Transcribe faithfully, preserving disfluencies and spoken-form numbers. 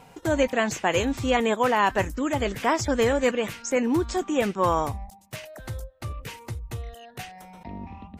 de Transparencia negó la apertura del caso de Odebrecht en mucho tiempo.